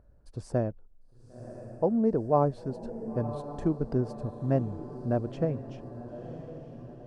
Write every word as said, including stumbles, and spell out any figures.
Mister said, "Only the wisest and stupidest of men never change."